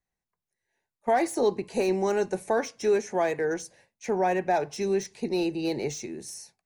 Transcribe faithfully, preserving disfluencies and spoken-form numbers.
Kreisel became one of the first Jewish writers to write about Jewish Canadian issues.